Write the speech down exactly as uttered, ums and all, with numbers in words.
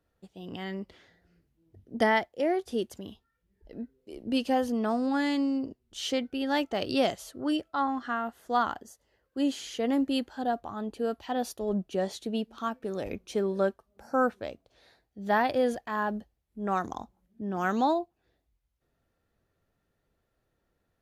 anything, and that irritates me because no one should be like that. Yes, we all have flaws. We shouldn't be put up onto a pedestal just to be popular, to look perfect. That is abnormal. Normal